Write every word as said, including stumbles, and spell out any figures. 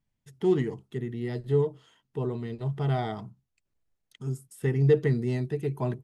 estudio, quería yo, por lo menos para pues, ser independiente, que cual-